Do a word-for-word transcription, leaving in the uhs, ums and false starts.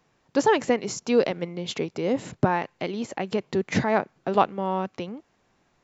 to some extent it's still administrative but at least I get to try out a lot more thing